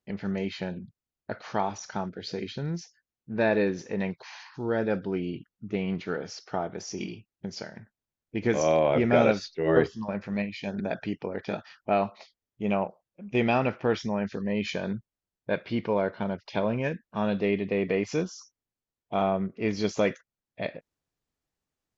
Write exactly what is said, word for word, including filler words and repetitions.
information across conversations, that is an incredibly dangerous privacy concern because Oh, the I've got amount a of story. personal information that people are telling, well, you know, the amount of personal information that people are kind of telling it on a day-to-day basis um, is just like, eh,